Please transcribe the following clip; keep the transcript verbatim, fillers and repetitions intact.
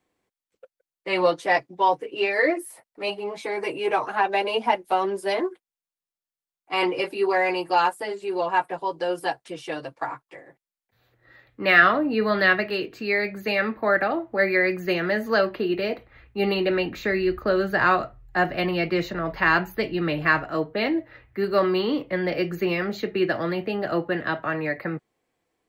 They will check both ears, making sure that you don't have any headphones in. And if you wear any glasses, you will have to hold those up to show the proctor. Now you will navigate to your exam portal where your exam is located. You need to make sure you close out of any additional tabs that you may have open. Google Meet and the exam should be the only thing open up on your computer.